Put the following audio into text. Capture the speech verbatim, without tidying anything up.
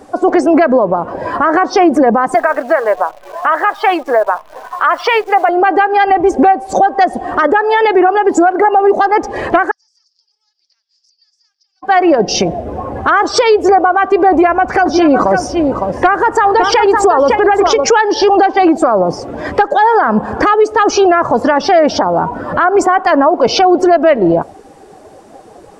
პასუხისმგებლობა აღარ შეიძლება ასე გაგრძელება. აღარ შეიძლება. არ შეიძლება იმ ადამიანების ბედს ხოთეს ადამიანები რომლებიც ვერ გამოვიყვანეთ რაღაც პერიოდში. არ შეიძლება მათი ბედი ამათ ხელში იყოს. რაღაცა უნდა შეიცვალოს, პირველ რიგში ჩვენში უნდა შეიცვალოს და ყველამ თავის თავში ნახოს რა შეეშალა. ამის ატანა უკვე შეუძლებელია.